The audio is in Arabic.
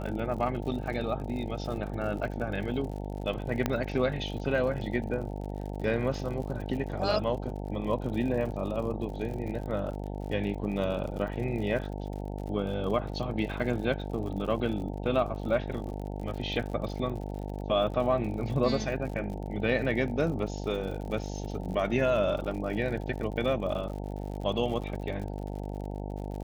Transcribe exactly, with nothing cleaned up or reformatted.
ان انا بعمل كل حاجه لوحدي. مثلا احنا الاكل هنعمله، طب احنا جبنا اكل وحش وطلع وحش جدا. يعني مثلا ممكن احكي لك على اه موقف من المواقف دي اللي هي متعلقه برضو في ذهني، ان احنا يعني كنا رايحين يخت، وواحد صاحبي حجز يخت والراجل طلع في الاخر مفيش يخت اصلا. فطبعا الموضوع ده مم. ساعتها كان مضايقنا جدا، بس بس بعديها لما جينا نفتكره كده بقى موضوع مضحك يعني.